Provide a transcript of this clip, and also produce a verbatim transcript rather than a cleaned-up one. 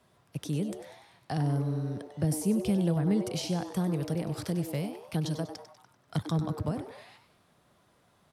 أكيد. بس يمكن لو عملت أشياء تانية بطريقة مختلفة كان جذبت أرقام أكبر.